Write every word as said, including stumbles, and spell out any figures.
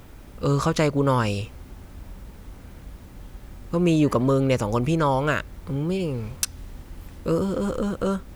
เออเข้าใจกูหน่อยก็มีอยู่กับมึงเนี่ยสองคนพี่น้องอ่ะมึงไม่เออเออเออเออ